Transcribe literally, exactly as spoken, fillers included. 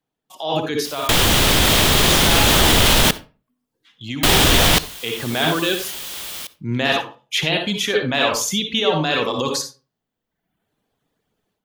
all the good stuff. You will get a commemorative medal, championship medal, C P L medal that looks